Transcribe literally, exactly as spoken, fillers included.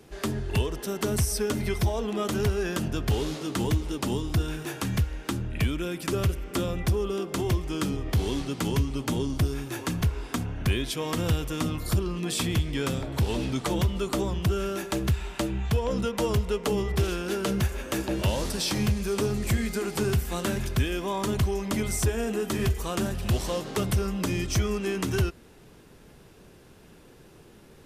Ortada sevgi qolmadi, endi bo'ldi, bo'ldi, bo'ldi. Yurak darddan to'la bo'ldi, bo'ldi, bo'ldi, bo'ldi. Bechora dil qilmishingga ko'ndi, ko'ndi, ko'ndi. Bo'ldi, bo'ldi, bo'ldi. Otishing dilim kuydirdi falak, devona ko'ngil seni deb qalak. Muhabbatim nechun endi